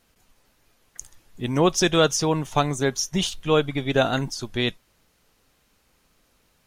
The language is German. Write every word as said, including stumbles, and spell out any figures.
In Notsituationen fangen selbst Nichtgläubige wieder an zu beten.